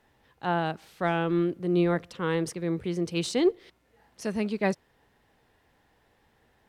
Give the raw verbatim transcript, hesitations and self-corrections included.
uh, from the New York Times giving a presentation. So thank you guys.